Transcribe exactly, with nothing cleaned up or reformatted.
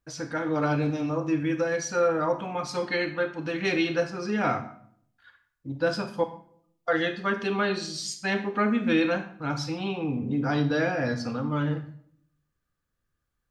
essa carga horária menor devido a essa automação que a gente vai poder gerir dessas I A. E dessa forma, a gente vai ter mais tempo para viver, né? Assim, a ideia é essa, né? Mas